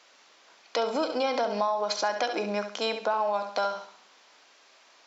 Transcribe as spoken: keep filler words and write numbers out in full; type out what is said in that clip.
The wood near the mall was flooded with milky brown water.